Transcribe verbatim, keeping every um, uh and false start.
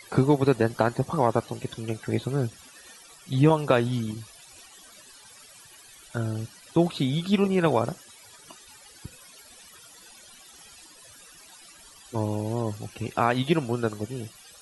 그거보다 내, 나한테 확 와닿았던 게 동양 쪽에서는 이황과 이 어, 너 혹시 이기룬이라고 알아? 어, 오케이. 아, 이기룬 모른다는 거지?